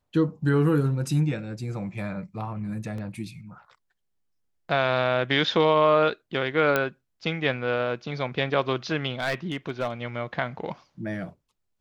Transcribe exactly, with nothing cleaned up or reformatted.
就比如说有什么经典的惊悚片，然后你能讲讲剧情吗？呃，比如说有一个经典的惊悚片叫做《致命 I D》，不知道你有没有看过？没有。